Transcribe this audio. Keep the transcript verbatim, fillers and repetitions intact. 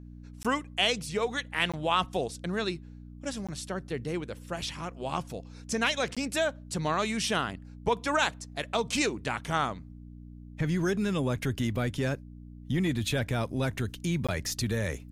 Fruit, eggs, yogurt, and waffles. And really, who doesn't want to start their day with a fresh, hot waffle? Tonight, La Quinta, tomorrow you shine. Book direct at L Q dot com. Have you ridden an electric e-bike yet? You need to check out Lectric E-Bikes today.